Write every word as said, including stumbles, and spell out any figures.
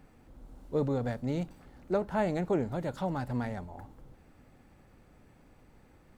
เออเบื่อแบบนี้แล้วถ้าอย่างนั้นคนอื่นเขาจะเข้ามาทำไมอะหมอ